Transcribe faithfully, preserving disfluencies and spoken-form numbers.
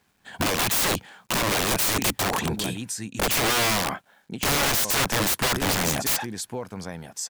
Мертвецы, коалиции и пухленькие. Ничего, ничего, с этим спортом заняться. Или спортом займется.